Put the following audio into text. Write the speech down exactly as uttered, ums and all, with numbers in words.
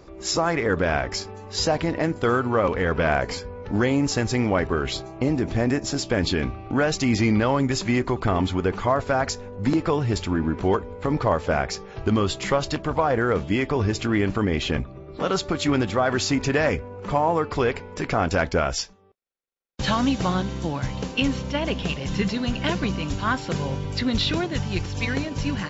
side airbags, second and third row airbags, rain sensing wipers, independent suspension. Rest easy knowing this vehicle comes with a Carfax Vehicle History Report from Carfax, the most trusted provider of vehicle history information. Let us put you in the driver's seat today. Call or click to contact us. Tommy Vaughn Ford is dedicated to doing everything possible to ensure that the experience you have